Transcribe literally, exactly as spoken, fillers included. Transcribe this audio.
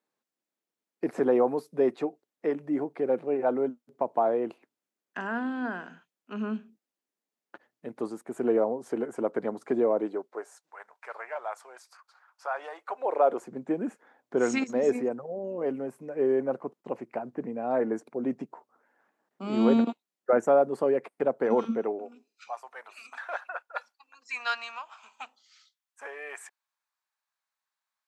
Él se la íbamos, de hecho, él dijo que era el regalo del papá de él. Ah, uh-huh. Entonces que se, le íbamos, se, le, se la teníamos que llevar y yo, pues, bueno, qué regalazo esto. O sea, y ahí como raro, ¿sí me entiendes? Pero él sí, me sí, decía, sí. no, él no es eh, narcotraficante ni nada, él es político. Mm. Y bueno, yo a esa edad no sabía que era peor, mm. pero más o menos. ¿Es como un sinónimo? Sí, sí.